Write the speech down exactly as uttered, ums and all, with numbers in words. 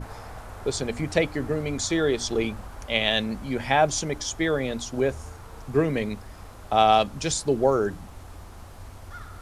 Listen, if you take your grooming seriously and you have some experience with grooming, uh, just the word